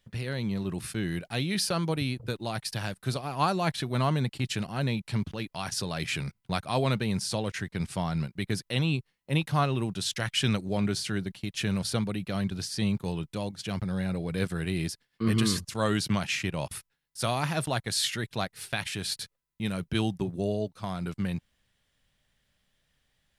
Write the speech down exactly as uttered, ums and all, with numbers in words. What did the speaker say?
preparing your little food, are you somebody that likes to have, because I, I like to, when I'm in the kitchen, I need complete isolation. Like I want to be in solitary confinement, because any any kind of little distraction that wanders through the kitchen, or somebody going to the sink, or the dogs jumping around, or whatever it is, mm-hmm. it just throws my shit off. So I have like a strict, like fascist, you know, build the wall kind of mentality.